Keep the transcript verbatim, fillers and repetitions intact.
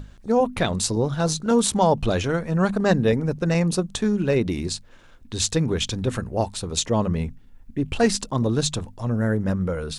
Your council has no small pleasure in recommending that the names of two ladies, distinguished in different walks of astronomy, be placed on the list of honorary members.